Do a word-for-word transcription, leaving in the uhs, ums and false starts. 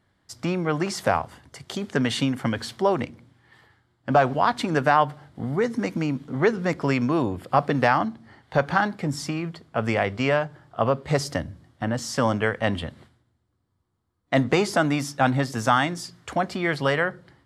steam release valve to keep the machine from exploding. And by watching the valve rhythmically, rhythmically move up and down, Pepin conceived of the idea of a piston and a cylinder engine. And based on, these, on his designs, twenty years later,